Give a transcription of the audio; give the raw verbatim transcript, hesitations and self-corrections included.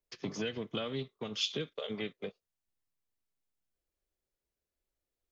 Klingt sehr gut, Lavi. Man stirbt angeblich.